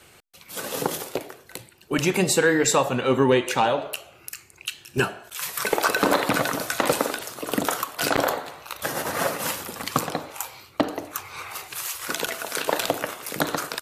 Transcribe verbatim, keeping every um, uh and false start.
Would you consider yourself an overweight child? No.